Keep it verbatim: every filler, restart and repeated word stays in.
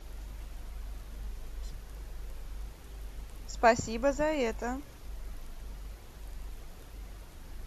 спасибо за это